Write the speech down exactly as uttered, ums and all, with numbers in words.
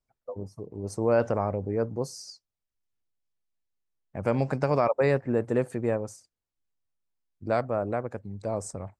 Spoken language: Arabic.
وس- وسواقة العربيات بص، يعني فاهم، ممكن تاخد عربية تل- تلف بيها بس. اللعبة اللعبة كانت ممتعة الصراحة.